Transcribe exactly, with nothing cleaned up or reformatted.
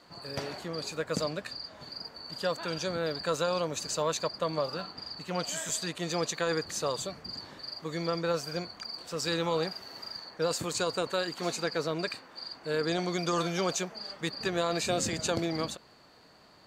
E, iki maçı da kazandık. İki hafta önce bir kazaya uğramıştık. Savaş kaptan vardı. İki maç üst üste ikinci maçı kaybetti sağ olsun. Bugün ben biraz dedim sazı elime alayım. Biraz fırça ata ata iki maçı da kazandık. E, benim bugün dördüncü maçım. Bittim ya, nişanlısı gideceğim bilmiyorum.